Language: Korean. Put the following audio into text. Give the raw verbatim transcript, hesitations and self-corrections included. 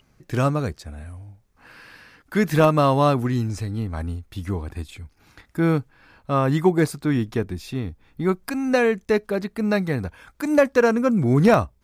드라마가 있잖아요. 그 드라마와 우리 인생이 많이 비교가 되죠. 그, 아, 이 곡에서도 얘기하듯이 이거 끝날 때까지 끝난 게 아니다. 끝날 때라는 건 뭐냐?